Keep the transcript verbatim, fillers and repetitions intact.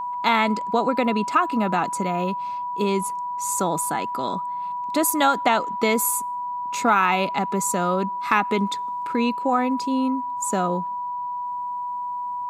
And what we're going to be talking about today is SoulCycle. Just note that this Try episode happened pre-quarantine, so